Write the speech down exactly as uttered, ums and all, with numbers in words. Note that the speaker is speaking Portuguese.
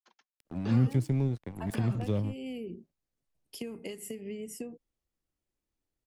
Minutinho sem música. Isso é muito Acaba bizarro. que, que o- esse vício